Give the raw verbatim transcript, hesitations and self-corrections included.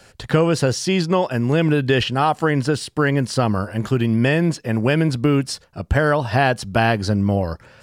Tecovas has seasonal and limited edition offerings this spring and summer, including men's and women's boots, apparel, hats, bags, and more.